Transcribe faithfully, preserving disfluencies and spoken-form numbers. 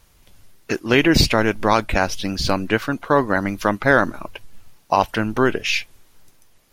It later started broadcasting some different programming from Paramount, often British.